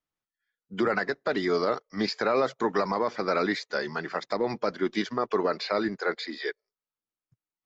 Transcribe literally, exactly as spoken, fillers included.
Durant aquest període, Mistral es proclamava federalista i manifestava un patriotisme provençal intransigent.